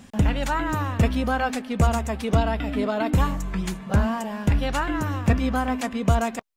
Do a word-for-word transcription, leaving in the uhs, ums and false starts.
Capibara, capibara, capibara, capibara, capibara, capibara, capibara, capibara, capibara.